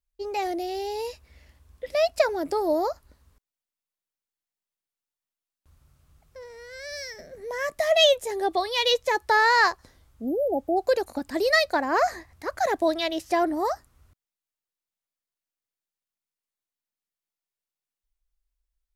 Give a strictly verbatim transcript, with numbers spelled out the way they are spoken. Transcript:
いいんだよね。レイちゃんはどう？うーん、またレイちゃんがぼんやりしちゃった。ミーのトーク力が足りないから？だからぼんやりしちゃうの？